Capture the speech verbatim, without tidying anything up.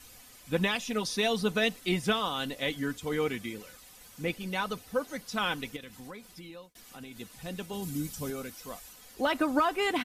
The national sales event is on at your Toyota dealer, making now the perfect time to get a great deal on a dependable new Toyota truck. Like a rugged,